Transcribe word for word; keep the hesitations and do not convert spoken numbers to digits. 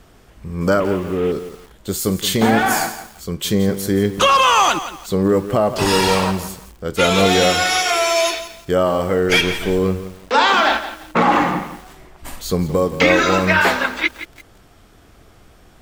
That was uh, just some chants, some chants here. Come on! Some real popular ones that I know y'all y'all heard before. Some bugged out ones.